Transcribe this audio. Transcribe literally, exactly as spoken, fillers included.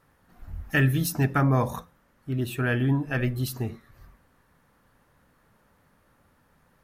Elvis n'est pas mort, il est sur la Lune avec Disney.